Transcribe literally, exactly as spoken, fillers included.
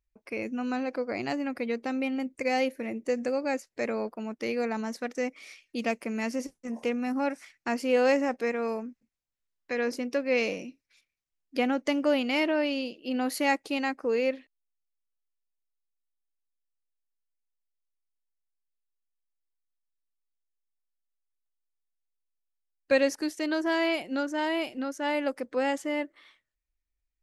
que es nomás la cocaína, sino que yo también le entré a diferentes drogas, pero como te digo, la más fuerte y la que me hace sentir mejor ha sido esa, pero, pero siento que ya no tengo dinero y, y no sé a quién acudir. Pero es que usted no sabe, no sabe, no sabe lo que puede hacer